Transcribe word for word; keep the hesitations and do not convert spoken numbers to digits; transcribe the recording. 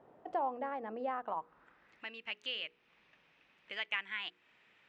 ก็จองได้นะไม่ยากหรอกมันมีแพ็กเกจเดี๋ยวจัดการให้